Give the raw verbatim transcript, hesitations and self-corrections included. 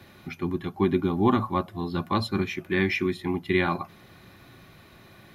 чтобы такой договор охватывал запасы расщепляющегося материала.